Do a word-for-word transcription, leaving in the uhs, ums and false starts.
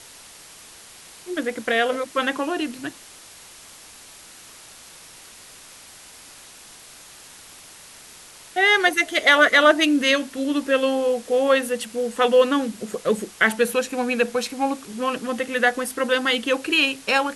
Mas é que pra ela meu pano é colorido, né? É, mas é que ela, ela vendeu tudo pelo coisa, tipo, falou, não, o- o- as pessoas que vão vir depois que vão, vão, vão ter que lidar com esse problema aí que eu criei. Ela